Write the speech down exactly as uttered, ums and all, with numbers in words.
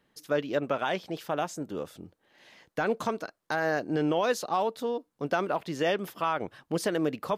weil die ihren Bereich nicht verlassen dürfen. Dann kommt äh, ein neues Auto und damit auch dieselben Fragen. Muss dann immer die Kopf